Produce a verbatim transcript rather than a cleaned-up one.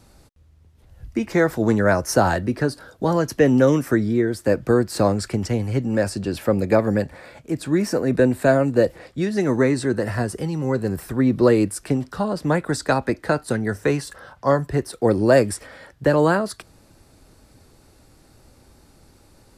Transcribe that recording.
Be careful when you're outside because while it's been known for years that bird songs contain hidden messages from the government, it's recently been found that using a razor that has any more than three blades can cause microscopic cuts on your face, armpits, or legs that allows